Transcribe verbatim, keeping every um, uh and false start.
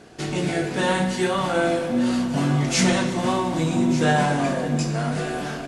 In your backyard, on your trampoline bed.